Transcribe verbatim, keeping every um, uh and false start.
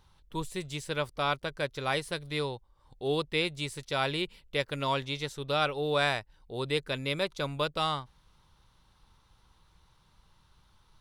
तुस जिस रफ्तार तक्कर चलाई सकदे ओ, ओह् ते जिस चाल्ली टैक्नालोजी च सुधार होआ ऐ, ओह्दे कन्नै में चंभत आं।